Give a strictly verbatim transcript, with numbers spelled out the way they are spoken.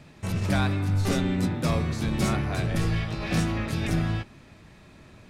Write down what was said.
Cats and dogs in the hay.